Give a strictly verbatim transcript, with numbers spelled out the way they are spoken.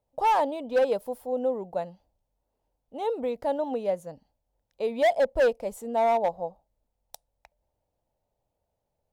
Kwa ne dua ye fufu no ruguan. Ne mbrika no mu yezen. Ewia epe kesi nara wo ho.